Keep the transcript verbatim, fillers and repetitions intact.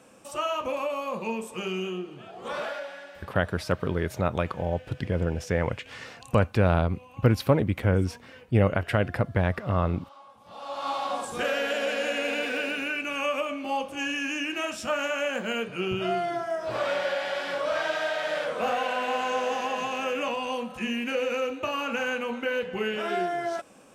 The crackers separately. It's not like all put together in a sandwich. But um, but it's funny because, you know, I've tried to cut back on